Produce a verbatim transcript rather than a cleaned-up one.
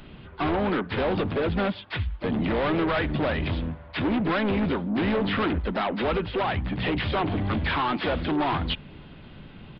Own or build a business? Then you're in the right place. We bring you the real truth about what it's like to take something from concept to launch.